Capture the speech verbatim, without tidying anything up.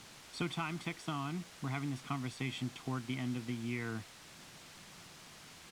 So time ticks on. We're having this conversation toward the end of the year.